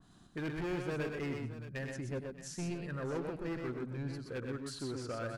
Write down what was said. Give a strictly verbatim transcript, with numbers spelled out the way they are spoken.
It appears that at Aden, Nancy had seen in a local paper the news of Edward's suicide.